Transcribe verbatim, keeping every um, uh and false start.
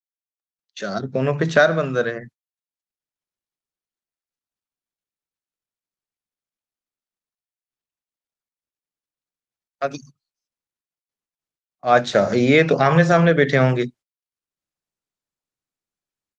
चार कोनों पे चार बंदर है। अग- अच्छा, ये तो आमने सामने बैठे होंगे।